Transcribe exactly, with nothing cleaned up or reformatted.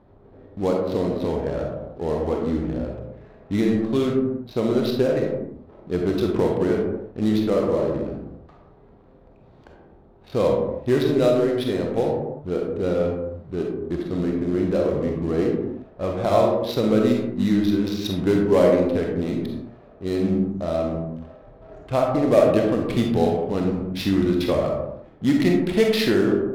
what so-and-so had or what you had. You can include some of the setting if it's appropriate, and you start writing it. So here's another example that, uh, that if somebody can read, that would be great, of how somebody uses some good writing techniques in um, talking about different people when she was a child. You can picture